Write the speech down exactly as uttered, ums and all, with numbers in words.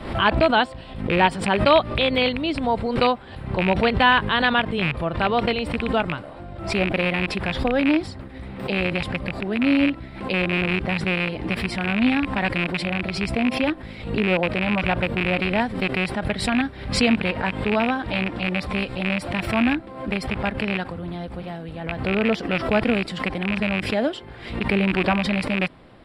A todas las asaltó en el mismo punto, como cuenta Ana Martín, portavoz del Instituto Armado. Siempre eran chicas jóvenes, eh, de aspecto juvenil, eh, menuditas de, de fisonomía, para que no pusieran resistencia, y luego tenemos la peculiaridad de que esta persona siempre actuaba en, en, este, en esta zona de este parque de La Coruña de Collado Villalba. Todos los, los cuatro hechos que tenemos denunciados y que le imputamos en esta investigación